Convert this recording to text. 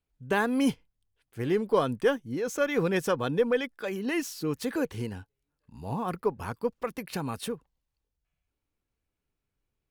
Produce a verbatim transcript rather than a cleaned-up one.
दामी! फिल्मको अन्त्य यसरी हुनेछ भन्ने मैले कहिल्यै सोचेको थिइनँ। म अर्को भागको प्रतिक्षामा छु।